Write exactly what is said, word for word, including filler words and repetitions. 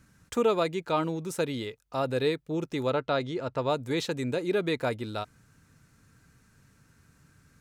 ನಿಷ್ಠುರವಾಗಿ ಕಾಣುವುದು ಸರಿಯೇ, ಆದರೆ ಪೂರ್ತಿ ಒರಟಾಗಿ ಅಥವಾ ದ್ವೇಷದಿಂದ ಇರಬೇಕಾಗಿಲ್ಲ.